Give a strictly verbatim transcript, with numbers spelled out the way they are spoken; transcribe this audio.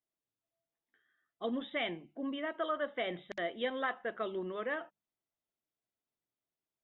El mossèn, convidat a la defensa i en l'acte que l'honora.